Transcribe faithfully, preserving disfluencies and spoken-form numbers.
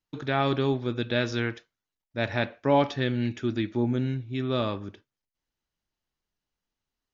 looked out over the desert that had brought him to the woman he loved.